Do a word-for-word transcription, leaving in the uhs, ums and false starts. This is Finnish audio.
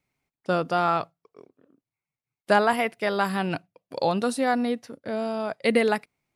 Tota, tällä hetkellähän on tosiaan niitä ö, edellä